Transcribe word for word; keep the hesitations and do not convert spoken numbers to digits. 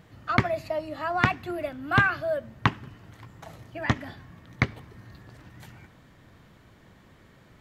I'm going to show you how I do it in my hood. Here I go.